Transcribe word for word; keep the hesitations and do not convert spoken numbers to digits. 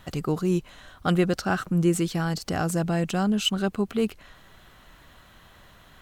Kategorie und wir betrachten die Sicherheit der Aserbaidschanischen Republik,